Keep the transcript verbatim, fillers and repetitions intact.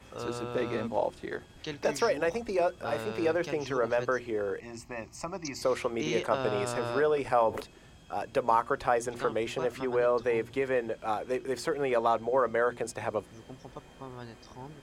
So there's a big involved here. That's right, and I think the uh, I think the other thing to remember here is that some of these social media companies have really helped uh, democratize information, if you will. They've given, uh, they, they've certainly allowed more Americans to have a